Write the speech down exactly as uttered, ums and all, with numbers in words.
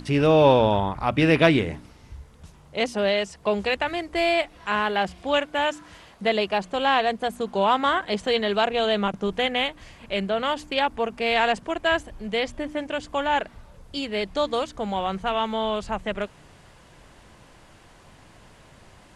Ha sido a pie de calle. Eso es, concretamente a las puertas de la Ikastola Arantzazuko Ama. Estoy en el barrio de Martutene, en Donostia, porque a las puertas de este centro escolar y de todos, como avanzábamos hace aproximadamente